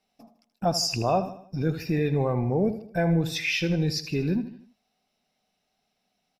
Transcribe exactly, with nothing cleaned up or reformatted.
Aslaḍ d uktil n wammud am usekcem n yisekkilen.